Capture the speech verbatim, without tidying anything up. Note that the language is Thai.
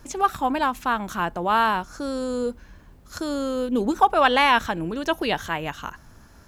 ไม่ใช่ว่าเขาไม่รับฟังค่ะแต่ว่าคือคือหนูเพิ่งเข้าไปวันแรกค่ะหนูไม่รู้จะคุยกับใครอะค่ะ